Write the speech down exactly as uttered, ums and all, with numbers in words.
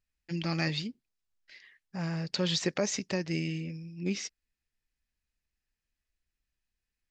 même dans la vie. Euh, toi, je sais pas si tu as des... Oui,